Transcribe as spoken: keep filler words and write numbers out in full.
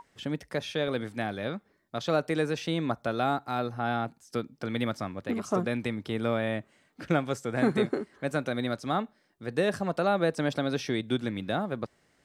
שמתקשר למבנה הלב, ועכשיו להטיל איזושהי מטלה על התלמידים עצמם, בתגיד סטודנטים, כאילו כולם פה סטודנטים, בעצם התלמידים עצמם, ודרך המטלה בעצם יש להם איזשהו עידוד למידה,